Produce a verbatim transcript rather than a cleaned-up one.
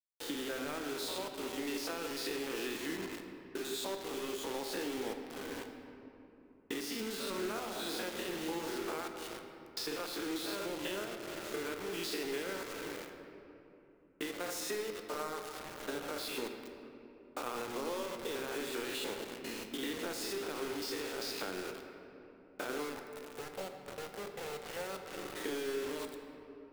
qu'il y a là le centre du message du Seigneur Jésus, le centre de son enseignement. Et si nous sommes là ce cinquième dimanche de Pâques, c'est parce que nous savons bien que l'amour du Seigneur est passé par la passion, par la mort et la résurrection. Il est passé par le mystère pascal. Alors, on peut bien que